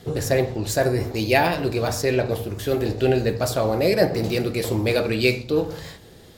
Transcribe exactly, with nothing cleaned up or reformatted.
Empezar a impulsar desde ya lo que va a ser la construcción del túnel del Paso Agua Negra, entendiendo que es un megaproyecto